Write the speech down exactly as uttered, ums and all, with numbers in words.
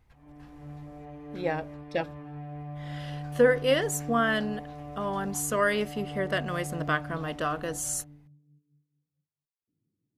Yeah, definitely. There is one, oh, I'm sorry if you hear that noise in the background. My dog is